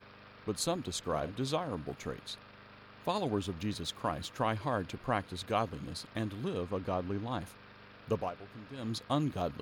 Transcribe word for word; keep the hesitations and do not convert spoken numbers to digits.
but some describe desirable traits. Followers of Jesus Christ try hard to practice godliness and live a godly life. The Bible condemns ungodly